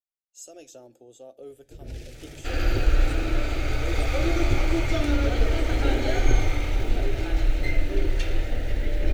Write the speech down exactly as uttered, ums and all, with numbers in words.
Some examples are overcoming addiction.